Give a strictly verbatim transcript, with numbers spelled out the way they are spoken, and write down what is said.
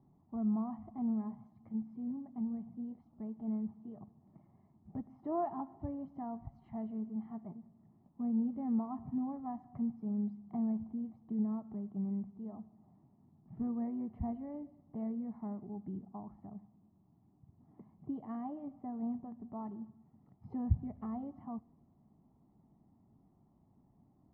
where moth and rust consume and where thieves break in and steal. But store up for yourselves treasures in heaven, where neither moth nor rust consumes, and where thieves do not break in and steal. For where your treasure is, there your heart will be also. The eye is the lamp of the body, so if your eye is healthy,